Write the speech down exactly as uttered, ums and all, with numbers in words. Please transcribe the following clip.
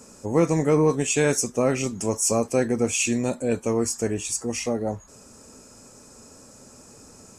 В этом году отмечается также двадцатая годовщина этого исторического шага.